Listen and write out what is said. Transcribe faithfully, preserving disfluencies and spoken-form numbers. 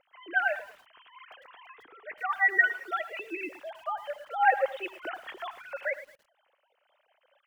No! Madonna looks like a youthful butterfly when she flutters off the ring.